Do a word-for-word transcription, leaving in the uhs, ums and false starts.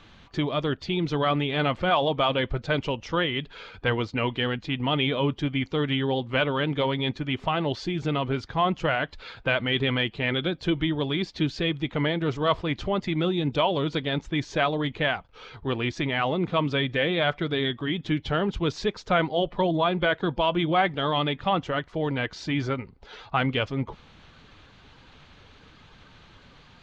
to other teams around the N F L about a potential trade. There was no guaranteed money owed to the thirty-year-old veteran going into the final season of his contract. That made him a candidate to be released to save the Commanders roughly twenty million dollars against the salary cap. Releasing Allen comes a day after they agreed to terms with six-time All-Pro linebacker Bobby Wagner on a contract for next season. I'm Gethin.